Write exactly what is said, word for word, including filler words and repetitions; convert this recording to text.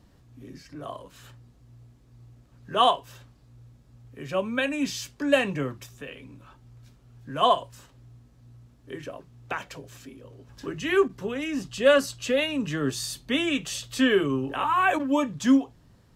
is love. Love is a many-splendored thing. Love is a battlefield. Would you please just change your speech to, I would do